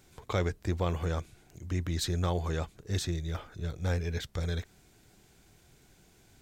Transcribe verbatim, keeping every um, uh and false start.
kaivettiin vanhoja B B C-nauhoja esiin ja, ja näin edespäin. Eli